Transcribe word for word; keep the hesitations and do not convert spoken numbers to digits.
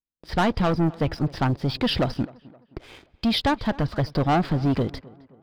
zweitausendsechsundzwanzig geschlossen. Die Stadt hat das Restaurant versiegelt.